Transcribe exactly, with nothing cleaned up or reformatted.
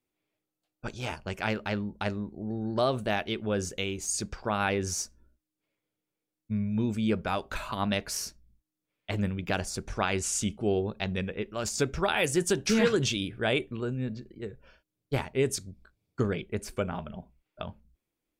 but yeah, like I I I love that it was a surprise movie about comics, and then we got a surprise sequel, and then it a surprise it's a trilogy, yeah. right? Yeah, it's great. It's phenomenal. So